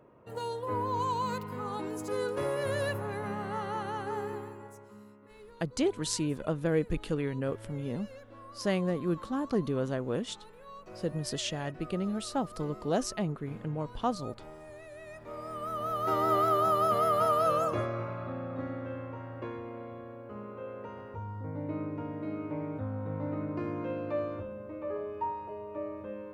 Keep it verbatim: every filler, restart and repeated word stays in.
I did receive a very peculiar note from you, saying that you would gladly do as I wished, said Missus Shadd, beginning herself to look less angry and more puzzled.